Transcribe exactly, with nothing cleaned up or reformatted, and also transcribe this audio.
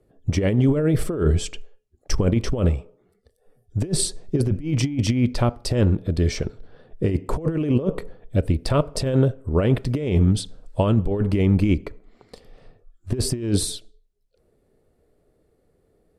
January first, twenty twenty. This is the B G G Top ten edition, a quarterly look at the top ten ranked games on BoardGameGeek. This is